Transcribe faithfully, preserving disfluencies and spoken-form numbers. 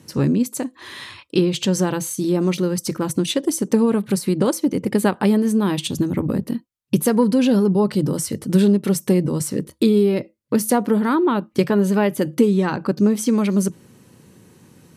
своє місце, і що зараз є можливості класно вчитися, ти говорив про свій досвід, і ти казав, а я не знаю, що з ним робити. І це був дуже глибокий досвід, дуже непростий досвід. І ось ця програма, яка називається «Ти як?», от ми всі можемо